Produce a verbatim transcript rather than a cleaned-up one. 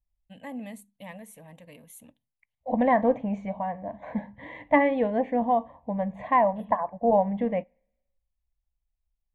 嗯，那你们两个喜欢这个游戏吗？我们俩都挺喜欢的，但是有的时候我们菜我们打不过，我们就得